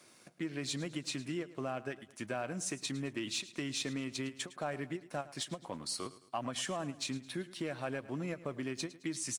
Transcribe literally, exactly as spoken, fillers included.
bir rejime geçildiği yapılarda iktidarın seçimle değişip değişemeyeceği çok ayrı bir tartışma konusu, ama şu an için Türkiye hala bunu yapabilecek bir sistem